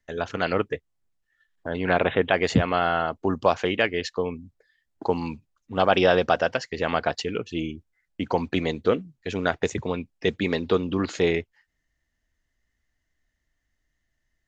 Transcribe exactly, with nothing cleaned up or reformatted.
en la zona norte. Hay una receta que se llama pulpo a feira, que es con, con una variedad de patatas que se llama cachelos y, y con pimentón, que es una especie como de pimentón dulce.